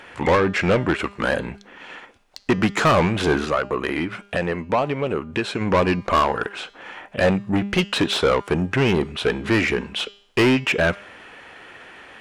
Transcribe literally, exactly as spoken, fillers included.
large numbers of men, it becomes, as I believe, an embodiment of disembodied powers, and repeats itself in dreams and visions, age after